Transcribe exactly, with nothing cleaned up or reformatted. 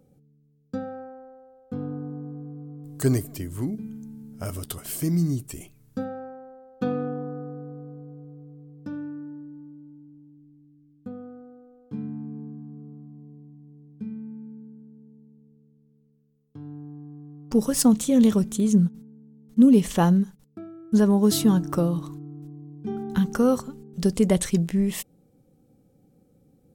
Connectez-vous à votre féminité. Pour ressentir l'érotisme, nous les femmes, nous avons reçu un corps, un corps doté d'attributs